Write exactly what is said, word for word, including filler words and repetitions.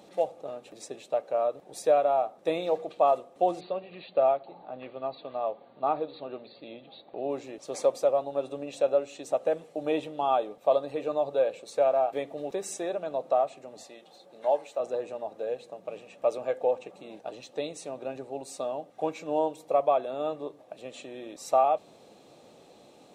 importante de ser destacado. O Ceará tem ocupado posição de destaque a nível nacional na redução de homicídios. Hoje, se você observar números do Ministério da Justiça, até o mês de maio, falando em região Nordeste, o Ceará vem como terceira menor taxa de homicídios em nove estados da região Nordeste. Então, para a gente fazer um recorte aqui, a gente tem sim uma grande evolução. Continuamos trabalhando, a gente sabe